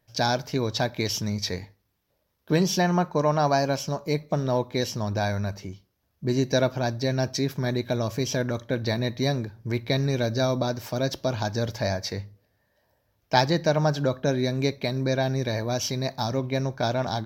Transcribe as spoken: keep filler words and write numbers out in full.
ચારથી ઓછા કેસની છે. ક્વીન્સલેન્ડમાં કોરોના વાયરસનો એક પણ નવો કેસ નોંધાયો નથી. બીજી તરફ રાજ્યના chief medical officer doctor Janet young વીકેન્ડની રજાઓ બાદ ફરજ પર હાજર થયા છે. તાજેતરમાં જ ડૉક્ટર યંગે કેનબેરાની રહેવાસીને આરોગ્યનું કારણ